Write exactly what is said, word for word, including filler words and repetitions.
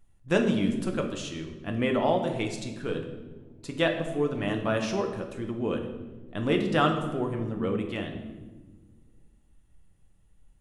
Then the youth took up the shoe and made all the haste he could to get before the man by a shortcut through the wood, and laid it down before him in the road again.